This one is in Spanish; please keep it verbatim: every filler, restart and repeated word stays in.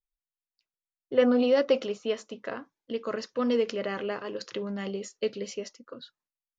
La nulidad eclesiástica le corresponde declararla a los tribunales eclesiásticos.